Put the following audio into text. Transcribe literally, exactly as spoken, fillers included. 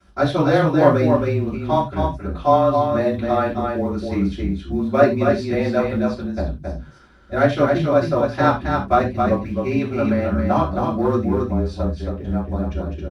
I shall therefore maintain with confidence the cause of mankind before the sages, who invite me to stand up in his defense. And I shall think myself happy if I can but behave in a manner not unworthy of my subject and of my judge.